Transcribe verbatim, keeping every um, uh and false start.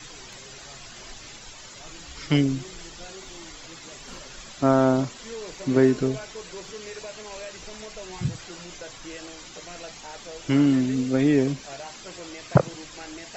हम्म। हाँ वही तो। हम्म वही है।